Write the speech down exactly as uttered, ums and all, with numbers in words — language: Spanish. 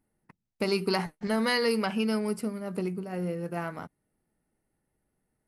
Películas, no me lo imagino mucho en una película de drama.